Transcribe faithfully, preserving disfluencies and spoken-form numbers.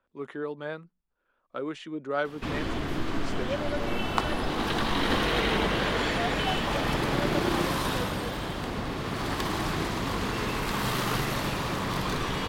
Look here, old man. I wish you would drive with Nancy to the station.